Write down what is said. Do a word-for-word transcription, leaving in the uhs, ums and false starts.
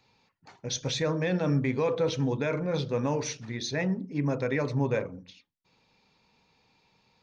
Especialment amb bigotes modernes de nous disseny i materials moderns.